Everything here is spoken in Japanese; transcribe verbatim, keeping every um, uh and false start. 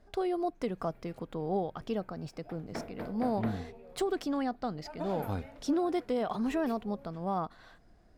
問いを持ってるかっていうことを明らかにしていくんですけれども、うん、ちょうど昨日やったんですけど、はい、昨日出て面白いなと思ったのは